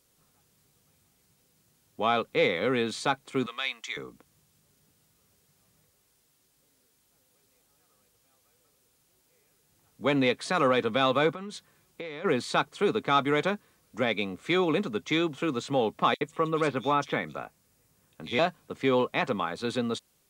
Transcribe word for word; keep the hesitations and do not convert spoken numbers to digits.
while air is sucked through the main tube. When the accelerator valve opens, air is sucked through the carburetor, dragging fuel into the tube through the small pipe from the reservoir chamber. And here, the fuel atomizes in the